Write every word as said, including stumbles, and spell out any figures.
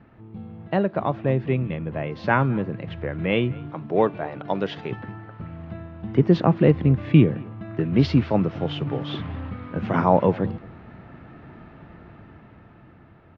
Elke aflevering nemen wij je samen met een expert mee aan boord bij een ander schip. Dit is aflevering vier, de missie van de Vossenbos. Een verhaal over